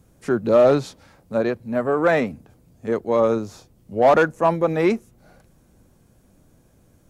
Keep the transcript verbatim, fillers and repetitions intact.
Scripture does that it never rained. It was watered from beneath,